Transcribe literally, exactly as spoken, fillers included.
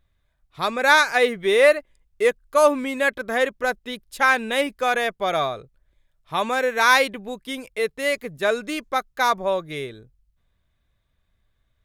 हमरा एहि बेर एकहुँ मिनट धरि प्रतीक्षा नहि करय पड़ल। हमर राइड बुकिंग एतेक जल्दी पक्का भऽ गेल!